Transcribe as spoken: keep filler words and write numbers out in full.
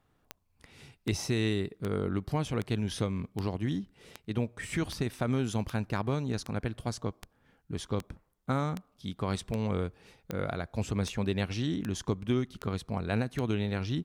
Et c'est euh, le point sur lequel nous sommes aujourd'hui. Et donc, sur ces fameuses empreintes carbone, il y a ce qu'on appelle trois scopes. Le scope un qui correspond euh, euh, à la consommation d'énergie, le scope deux qui correspond à la nature de l'énergie